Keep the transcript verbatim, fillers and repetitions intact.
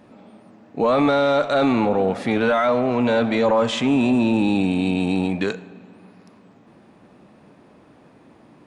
وما أمر فرعون برشيد